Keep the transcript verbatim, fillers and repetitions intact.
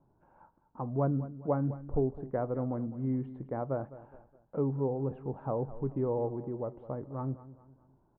And when when pulled together and when used together, overall this will help with your with your website rank.